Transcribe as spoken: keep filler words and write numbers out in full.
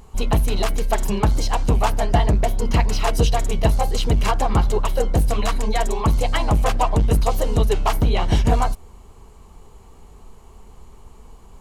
Die Assi, lass dich wachsen, mach dich ab, du warst an deinem besten Tag nicht halb so stark wie das, was ich mit Kater mach. Du Affe bist zum Lachen, ja, du machst hier einen auf Rapper und bist trotzdem nur Sebastian. Hör mal